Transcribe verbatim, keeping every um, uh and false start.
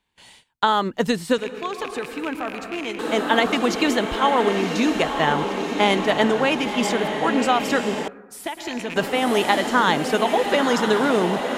Um, so the close-ups are few and far between, and, and, and I think which gives them power when you do get them, and uh, and the way that he sort of cordons off certain sections of the family at a time. So the whole family's in the room,